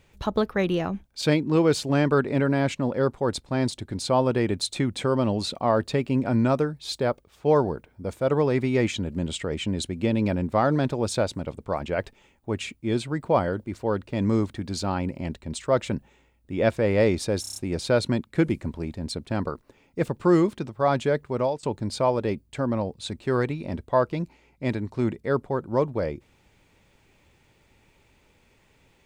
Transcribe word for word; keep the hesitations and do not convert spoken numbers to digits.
Public Radio. Saint Louis Lambert International Airport's plans to consolidate its two terminals are taking another step forward. The Federal Aviation Administration is beginning an environmental assessment of the project, which is required before it can move to design and construction. The F A A says the assessment could be complete in September. If approved, the project would also consolidate terminal security and parking and include airport roadway